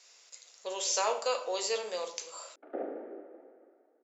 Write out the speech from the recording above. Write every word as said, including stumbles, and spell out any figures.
русалка озеро мертвых